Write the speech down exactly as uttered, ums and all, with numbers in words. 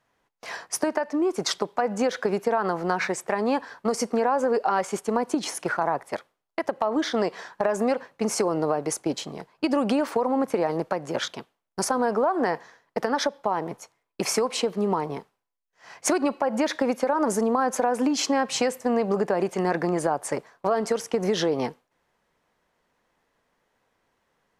Стоит отметить, что поддержка ветеранов в нашей стране носит не разовый, а систематический характер. Это повышенный размер пенсионного обеспечения и другие формы материальной поддержки. Но самое главное – это наша память и всеобщее внимание. Сегодня поддержкой ветеранов занимаются различные общественные благотворительные организации, волонтерские движения.